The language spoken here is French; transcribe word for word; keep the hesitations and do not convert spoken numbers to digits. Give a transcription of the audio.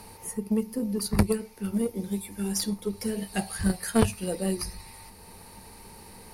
Cette méthode de sauvegarde permet une récupération totale après un crash de la base.